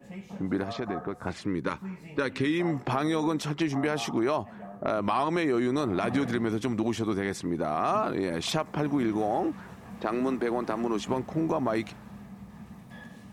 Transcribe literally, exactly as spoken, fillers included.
준비를 하셔야 될 것 같습니다. 자, 개인 방역은 철저히 준비하시고요. 아, 마음의 여유는 라디오 들으면서 좀 놓으셔도 되겠습니다. 예, 샵 팔구일공, 장문 백 원, 단문 오십 원, 콩과 마이크